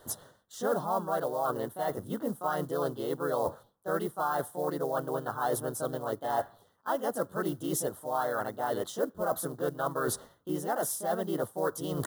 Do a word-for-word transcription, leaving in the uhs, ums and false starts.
should hum right along. And in fact, if you can find Dillon Gabriel thirty-five, forty to one to win the Heisman, something like that, I think that's a pretty decent flyer on a guy that should put up some good numbers. He's got a seventy to fourteen